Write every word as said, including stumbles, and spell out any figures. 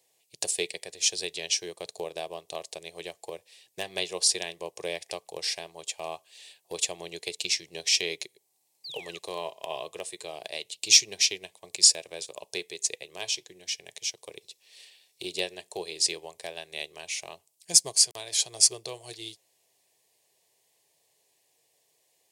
itt a fékeket és az egyensúlyokat kordában tartani, hogy akkor nem megy rossz irányba a projekt, akkor sem, hogyha, hogyha mondjuk egy kis ügynökség, mondjuk a, a grafika egy kis ügynökségnek van kiszervezve, a pé pé cé egy másik ügynökségnek, és akkor így, így ennek kohézióban kell lenni egymással. Ez maximálisan azt gondolom, hogy így